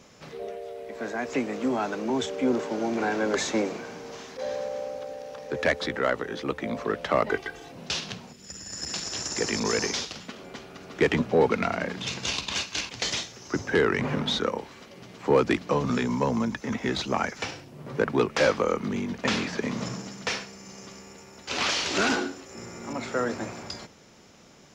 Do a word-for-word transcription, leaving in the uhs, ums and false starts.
Because I think that you are the most beautiful woman I've ever seen. The taxi driver is looking for a target. Getting ready. Getting organized. Preparing himself for the only moment in his life that will ever mean anything. How much for everything?